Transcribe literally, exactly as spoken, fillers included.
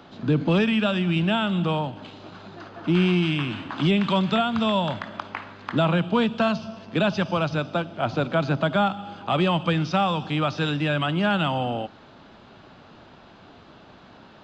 de poder ir adivinando y, y encontrando las respuestas. Gracias por acertar, acercarse hasta acá. Habíamos pensado que iba a ser el día de mañana o...